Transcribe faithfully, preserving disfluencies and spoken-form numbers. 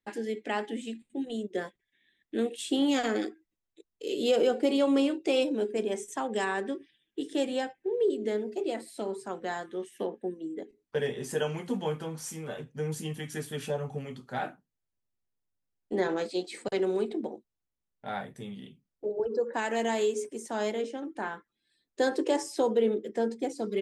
e pratos de comida. Não tinha. E eu, eu queria o meio termo, eu queria salgado e queria comida, eu não queria só o salgado ou só comida. Peraí, esse era muito bom, então se- não significa que vocês fecharam com muito caro? Não, a gente foi no muito bom. Ah, entendi. O muito caro era esse que só era jantar. Tanto que a sobre, tanto que a